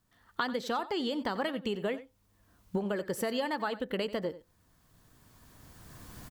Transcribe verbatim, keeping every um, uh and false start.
அந்த ஷாட்டை ஏன் தவற விட்டீர்கள்? உங்களுக்கு சரியான வாய்ப்பு கிடைத்தது.